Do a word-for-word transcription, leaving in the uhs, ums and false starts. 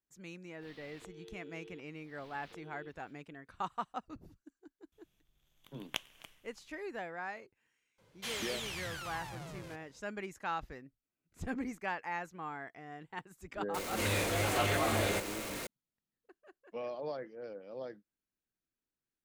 This meme the other day that said you can't make an Indian girl laugh too hard without making her cough. hmm. It's true though, right? You get yeah. Indian girls laughing too much. Somebody's coughing. Somebody's got asthma and has to cough. Yeah. Well, I like, uh, I like